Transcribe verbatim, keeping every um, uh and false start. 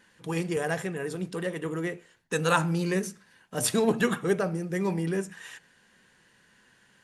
pueden llegar a generar. Y son historias que yo creo que tendrás miles, así como yo creo que también tengo miles.